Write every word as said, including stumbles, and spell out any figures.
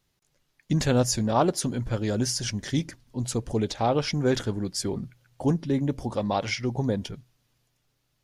Internationale zum imperialistischen Krieg und zur proletarischen Weltrevolution: Grundlegende programmatische Dokumente.